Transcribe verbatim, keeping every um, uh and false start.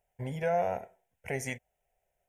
nieder, Präsident